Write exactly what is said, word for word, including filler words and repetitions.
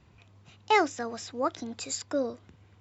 Elsa was walking to school.